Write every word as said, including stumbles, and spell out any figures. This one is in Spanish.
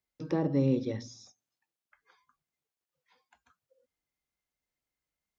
disfrutar de ellas.